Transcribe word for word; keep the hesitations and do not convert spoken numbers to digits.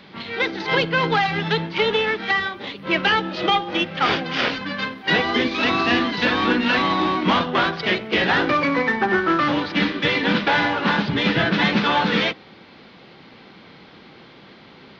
Mister Squeaker wears the tin ears down, give out smoky tones. Hickory sticks and seven legs, mock rocks kick it out. Moleskin beat and barrel house meter makes all the